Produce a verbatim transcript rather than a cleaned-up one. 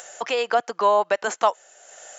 Okay, got to go. Better stop.